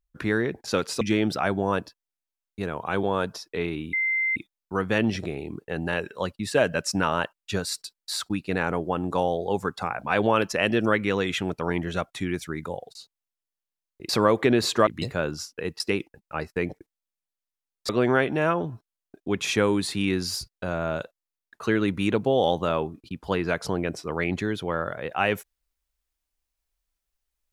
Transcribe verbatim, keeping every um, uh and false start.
period. So it's so, James, I want, you know, I want a revenge game. And that, like you said, that's not just squeaking out a one goal overtime. I want it to end in regulation with the Rangers up two to three goals. Sorokin is struck because it's statement. I think struggling right now, which shows he is uh, clearly beatable, although he plays excellent against the Rangers, where I, I've